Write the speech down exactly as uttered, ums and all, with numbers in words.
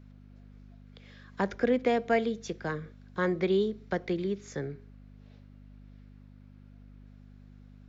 открытая политика андрей потылицын